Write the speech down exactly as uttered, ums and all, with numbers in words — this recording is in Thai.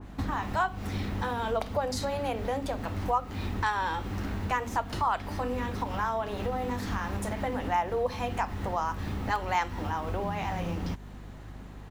ค่ะก็รบกวนช่วยเน้นเรื่องเกี่ยวกับพวกการซัพพอร์ตคนงานของเราอันนี้ด้วยนะคะมันจะได้เป็นเหมือน value ให้กับตัวโรงแรมของเราด้วยอะไรอย่างเงี้ย